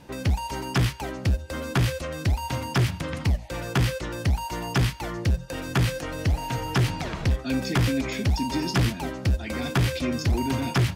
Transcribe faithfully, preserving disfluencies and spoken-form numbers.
I'm taking a trip to Disneyland. I got the kids loaded up.